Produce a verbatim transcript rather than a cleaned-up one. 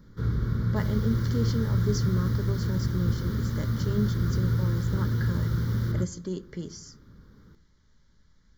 But an implication of this remarkable transformation is that change in Singapore has not occurred at a sedate pace.